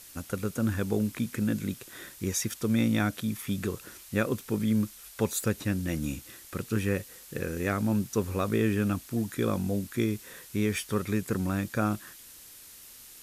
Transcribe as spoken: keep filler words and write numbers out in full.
na tenhle ten hebounký knedlík, jestli v tom je nějaký fígl. Já odpovím, v podstatě není, protože já mám to v hlavě, že na půl kila mouky je čtvrt litr mléka,